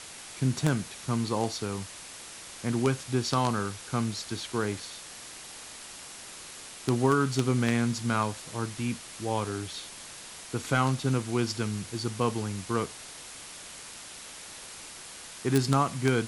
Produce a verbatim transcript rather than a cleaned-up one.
contempt comes also, and with dishonor comes disgrace. The words of a man's mouth are deep waters. The fountain of wisdom is a bubbling brook. It is not good